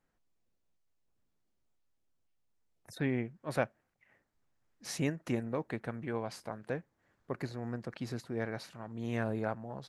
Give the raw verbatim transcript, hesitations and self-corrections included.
Sí, o sea, sí entiendo que cambió bastante, porque en su momento quise estudiar gastronomía, digamos,